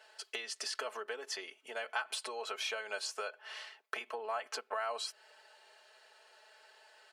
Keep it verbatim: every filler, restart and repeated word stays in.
is discoverability. You know, app stores have shown us that people like to browse